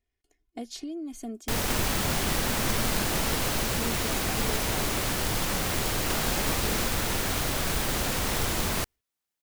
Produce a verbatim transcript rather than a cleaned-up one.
Eĉ li ne sentis.